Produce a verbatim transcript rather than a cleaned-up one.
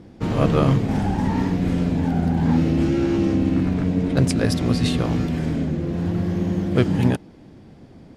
Warte. Grenzleiste muss ich hier überbringen.